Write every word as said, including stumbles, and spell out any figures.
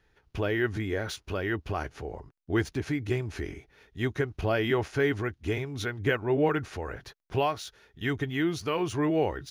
Player V S Player Platform. With Defeat Game Fee, you can play your favorite games and get rewarded for it. Plus, you can use those rewards